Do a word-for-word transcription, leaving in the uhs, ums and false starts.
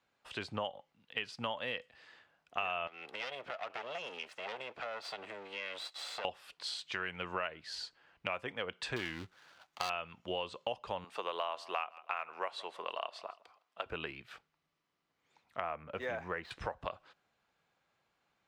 It's not. It's not it. Um, the only, I believe, the only person who used softs during the race, no, I think there were two, um, was Ocon for the last lap and Russell for the last lap, I believe. Um, if yeah. you race proper.